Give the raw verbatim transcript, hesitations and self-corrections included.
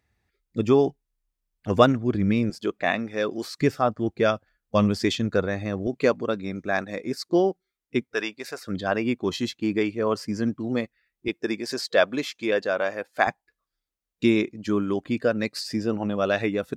जो one who remains, जो Kang है, उसके साथ वो क्या कॉन्वर्सेशन कर रहे हैं, वो क्या पूरा गेम प्लान है, इसको एक तरीके से समझाने की कोशिश की गई है। और सीजन टू में एक तरीके से स्टैब्लिश किया जा रहा है फैक्ट कि जो लोकी का नेक्स्ट सीजन होने वाला है या फिर